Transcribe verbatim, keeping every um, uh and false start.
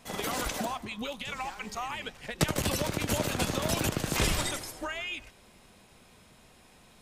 The armor swap, he will get it off in time, and now with the one v one in the zone, with the spray,